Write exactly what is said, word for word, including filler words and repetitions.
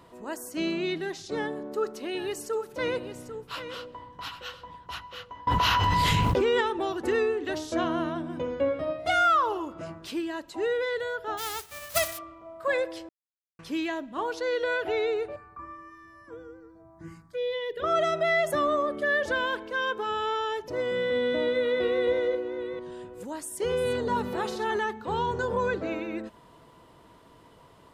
Voici le chien tout essoufflé, essoufflé qui a mordu le chat. Miaou! Qui a tué le rat. Quick, quick. Qui a mangé le riz. Qui est dans la maison que Jacques a bâtie. Voici la vache à la corne roulée.